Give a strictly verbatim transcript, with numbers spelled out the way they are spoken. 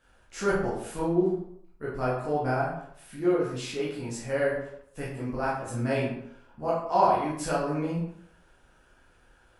"Triple fool," replied Colbert, furiously shaking his hair, thick and black as a mane. "What are you telling me?"